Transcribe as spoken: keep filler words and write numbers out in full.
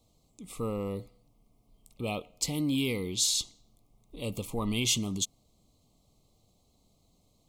for about ten years at the formation of the